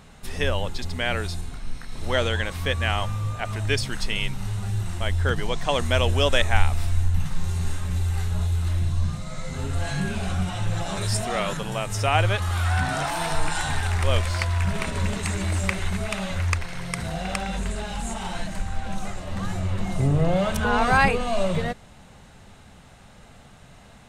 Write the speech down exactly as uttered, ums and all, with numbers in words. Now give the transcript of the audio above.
hill. It just matters where they're going to fit now after this routine by Kirby. What color medal will they have? Let's throw a little outside of it. Close. All right.